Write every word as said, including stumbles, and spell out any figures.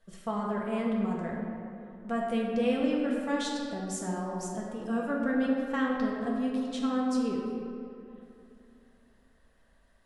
with father and mother, but they daily refreshed themselves at the overbrimming fountain of Yuki-chan's youth.